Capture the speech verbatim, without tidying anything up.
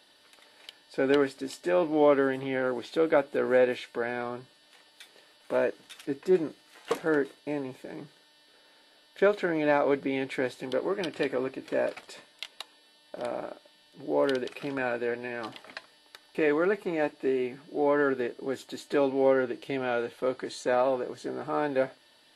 So there was distilled water in here. We still got the reddish brown, but it didn't hurt anything. Filtering it out would be interesting, but we're going to take a look at that uh, water that came out of there now. Okay, we're looking at the water that was distilled water that came out of the Focus cell that was in the Honda.